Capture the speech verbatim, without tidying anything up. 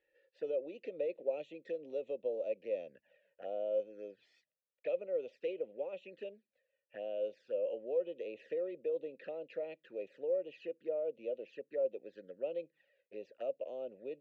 so that we can make Washington livable again. Uh, the governor of the state of Washington has uh, awarded a ferry building contract to a Florida shipyard. The other shipyard that was in the running is up on Wood